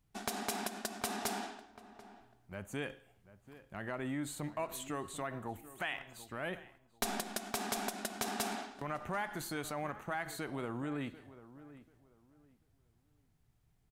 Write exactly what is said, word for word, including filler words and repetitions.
That's it. That's it. Now I gotta use some upstrokes so I can go fast, right? When I practice this, I want to practice it with a really